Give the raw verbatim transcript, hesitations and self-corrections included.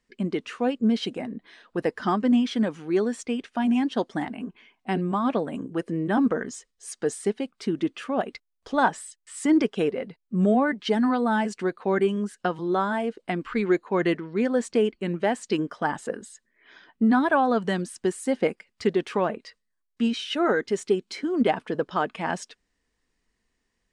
in Detroit, Michigan, with a combination of real estate financial planning and modeling with numbers specific to Detroit, plus syndicated, more generalized recordings of live and pre-recorded real estate investing classes, not all of them specific to Detroit. Be sure to stay tuned after the podcast